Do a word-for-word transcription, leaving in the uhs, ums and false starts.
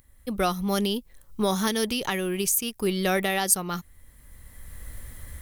ব্ৰহ্মণী, মহানদী আৰু ঋষিকুল্যৰ দ্বাৰা জমা